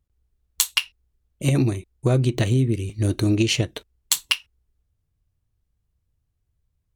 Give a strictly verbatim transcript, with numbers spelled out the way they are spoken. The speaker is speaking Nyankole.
Emwe wagitaho ibiri, notunga ishatu.